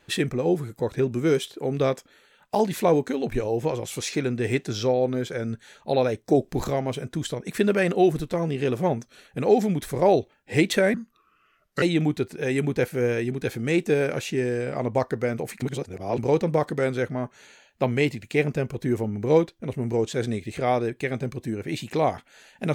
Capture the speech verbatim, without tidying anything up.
simpele oven gekocht, heel bewust. Omdat al die flauwekul op je oven, als, als verschillende hittezones en allerlei kookprogramma's en toestanden. Ik vind dat bij een oven totaal niet relevant. Een oven moet vooral heet zijn. En je moet, het, je, moet even, je moet even meten als je aan het bakken bent. Of je een brood aan het bakken bent, zeg maar. Dan meet ik de kerntemperatuur van mijn brood. En als mijn brood zesennegentig graden kerntemperatuur heeft, is hij klaar. En